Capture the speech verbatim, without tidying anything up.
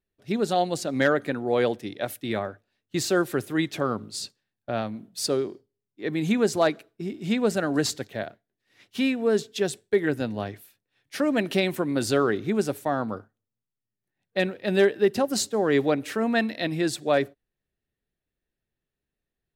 He was almost American royalty, F D R. He served for three terms. Um, so, I mean, he was like, he, he was an aristocrat. He was just bigger than life. Truman came from Missouri. He was a farmer. And, and they tell the story of when Truman and his wife